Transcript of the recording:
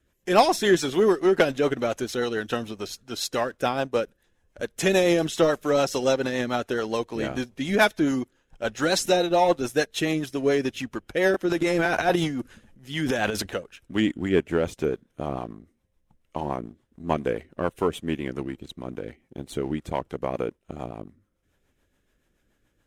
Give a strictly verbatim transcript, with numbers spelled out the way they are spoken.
In all seriousness, we were we were kind of joking about this earlier in terms of the the start time, but a ten a.m. start for us, eleven a.m. out there locally. Yeah. Do, do you have to address that at all? Does that change the way that you prepare for the game? How, how do you view that as a coach? We we addressed it um, on Monday. Our first meeting of the week is Monday, and so we talked about it. Um,